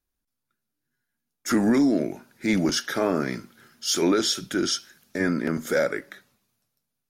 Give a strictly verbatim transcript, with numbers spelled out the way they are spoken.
To rule he was kind, solicitous, and emphatic.